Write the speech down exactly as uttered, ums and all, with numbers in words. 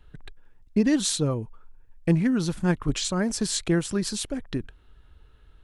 It is so, and here is a fact which science has scarcely suspected.